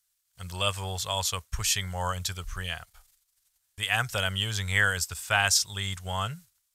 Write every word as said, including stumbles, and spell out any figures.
and the level is also pushing more into the preamp. The amp that I'm using here is the Fast Lead one.